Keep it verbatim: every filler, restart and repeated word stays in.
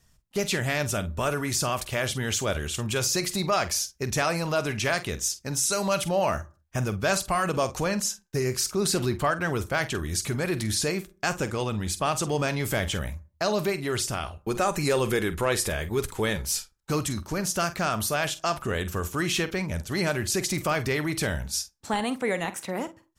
Get your hands on buttery soft cashmere sweaters from just sixty bucks, Italian leather jackets, and so much more. And the best part about Quince, they exclusively partner with factories committed to safe, ethical, and responsible manufacturing. Elevate your style without the elevated price tag with Quince. Go to quince.com slash upgrade for free shipping and three sixty-five day returns. Planning for your next trip?